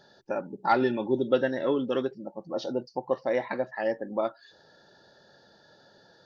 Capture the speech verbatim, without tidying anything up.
أنت بتعلّي المجهود البدني أوي لدرجة إنك ما تبقاش قادر تفكّر في أي حاجة في حياتك بقى.